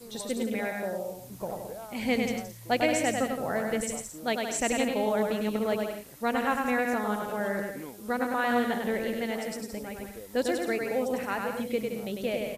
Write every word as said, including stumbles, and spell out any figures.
just a numerical goal. And like I said before, this like setting a goal or being able to like run a half marathon or run a mile in under eight minutes or something like that, those are great goals to have if you could make it